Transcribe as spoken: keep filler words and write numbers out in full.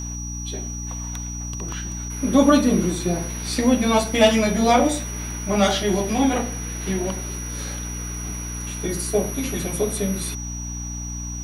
Добрый день, друзья! Сегодня у нас пианино Беларусь. Мы нашли вот номер его тысяча восемьсот семьдесят.